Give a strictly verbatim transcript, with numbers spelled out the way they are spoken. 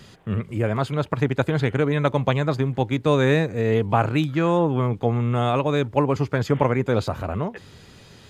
Y además unas precipitaciones que creo vienen acompañadas de un poquito de eh, barrillo con algo de polvo de suspensión proveniente del Sáhara, ¿no?